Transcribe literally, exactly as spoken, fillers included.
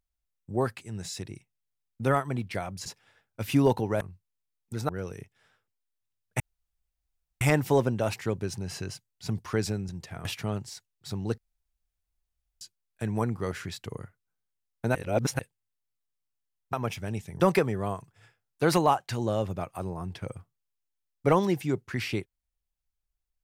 work in the city. There aren't many jobs. A few local restaurants. There's not really. A handful of industrial businesses, some prisons and town restaurants, some liquor, and one grocery store. And that's it. Not much of anything. Don't get me wrong. There's a lot to love about Adelanto, but only if you appreciate